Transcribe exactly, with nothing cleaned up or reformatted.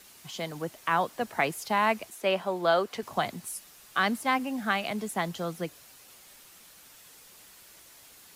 without the price tag, say hello to Quince. I'm snagging high-end essentials like